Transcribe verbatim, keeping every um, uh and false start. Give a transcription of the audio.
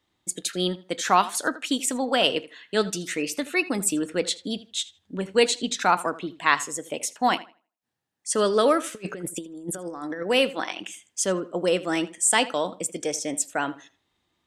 between the troughs or peaks of a wave, you'll decrease the frequency with which each with which each trough or peak passes a fixed point. So a lower frequency means a longer wavelength. So a wavelength cycle is the distance from